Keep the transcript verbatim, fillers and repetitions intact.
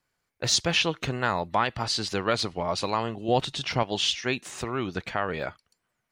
A special canal bypasses the reservoirs, allowing water to travel straight through the carrier.